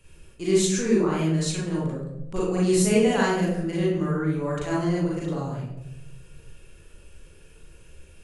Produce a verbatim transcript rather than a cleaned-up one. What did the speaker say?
It is true I am Mister Milburn, but when you say that I have committed murder, you are telling a wicked lie.